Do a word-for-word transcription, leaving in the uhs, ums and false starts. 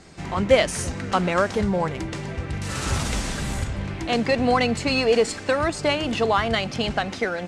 on this American Morning. And good morning to you. It is Thursday, July nineteenth. I'm Kieran.